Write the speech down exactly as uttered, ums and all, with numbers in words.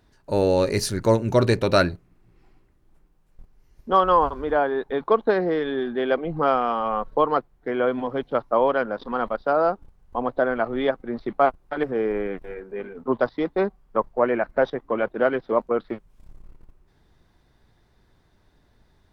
¿O es el cor- un corte total? No, no, mira, el, el corte es el- de la misma forma que lo hemos hecho hasta ahora, en la semana pasada. Vamos a estar en las vías principales de, de- de Ruta siete, los cuales las calles colaterales se va a poder